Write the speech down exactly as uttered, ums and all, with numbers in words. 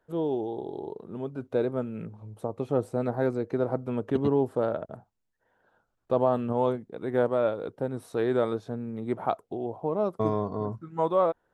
لمدة تقريبا تسعتاشر سنة حاجة زي كده لحد ما كبروا. فطبعا هو رجع بقى تاني الصعيد علشان يجيب حقه وحوارات اه كده، اه بس الموضوع